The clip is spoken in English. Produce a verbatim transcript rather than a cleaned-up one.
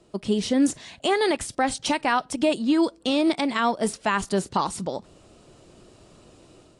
locations and an express checkout to get you in and out as fast as possible.